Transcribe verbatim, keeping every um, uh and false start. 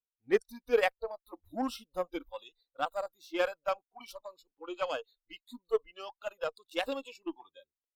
নেতৃত্বের একটা মাত্র ভুল সিদ্ধান্তের ফলে রাতারাতি শেয়ারের দাম কুড়ি শতাংশ পড়ে যাওয়ায় বিক্ষুব্ধ বিনিয়োগকারীরা তো চেঁচামেচি শুরু করে দেন।